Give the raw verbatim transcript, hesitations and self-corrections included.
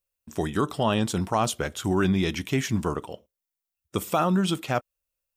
for your clients and prospects who are in the education vertical. The founders of Cap